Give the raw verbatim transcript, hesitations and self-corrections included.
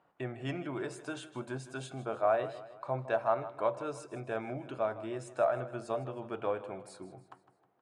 Im hinduistisch-buddhistischen Bereich kommt der Hand Gottes in der Mudra-Geste eine besondere Bedeutung zu.